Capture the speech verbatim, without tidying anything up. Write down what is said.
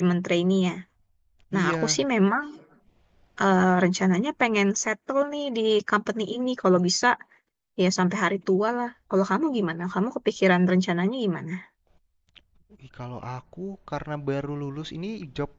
manajemen trainee ya. Nah, aku Iya. sih memang eh, rencananya pengen settle nih di company ini kalau bisa ya sampai hari tua lah. Kalau kamu gimana? Kamu kepikiran rencananya gimana? Ih, kalau aku karena baru lulus ini job